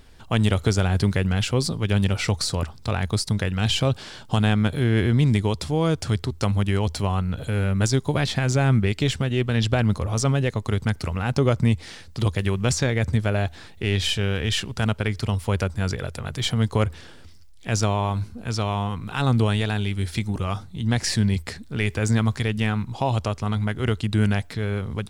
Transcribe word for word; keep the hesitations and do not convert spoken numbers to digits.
annyira közel álltunk egymáshoz, vagy annyira sokszor találkoztunk egymással, hanem ő, ő mindig ott volt, hogy tudtam, hogy ő ott van Mezőkovácsházán, Békés megyében, és bármikor hazamegyek, akkor őt meg tudom látogatni, tudok egy jót beszélgetni vele, és, és utána pedig tudom folytatni az életemet. És amikor ez a, ez a állandóan jelenlévő figura így megszűnik létezni, amikor egy ilyen halhatatlanak, meg örökidőnek, vagy